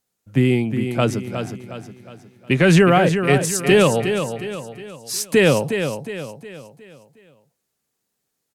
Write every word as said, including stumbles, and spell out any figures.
being because of that. Because you're right, it's still, still, still, still